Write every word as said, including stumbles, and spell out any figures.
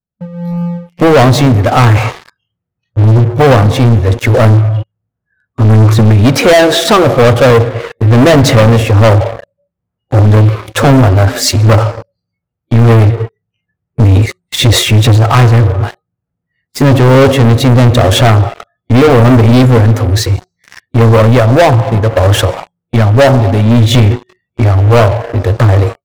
不忘记你的爱，我们不忘记你的救恩。我们每一天生活在你的面前的时候，我们都充满了喜乐，因为你是实在是爱着我们。现在主，求你今天早上与我们每一个人同行，也我仰望你的保守，仰望你的医治，仰望你的带领。